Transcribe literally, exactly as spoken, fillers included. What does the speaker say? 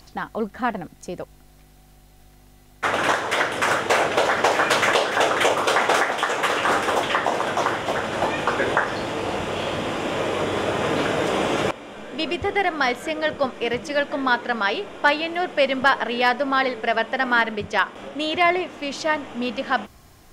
ഉദ്ഘാടനം ചെയ്തു. വിവിധതരം മത്സ്യങ്ങൾക്കും ഇറച്ചികൾക്കും മാത്രമായി പയ്യന്നൂർ പെരുമ്പ റിയാദ് മാളിൽ പ്രവർത്തനമാരംഭിച്ച നീരാളി ഫിഷ് ആൻഡ് മീറ്റ് ഹബ്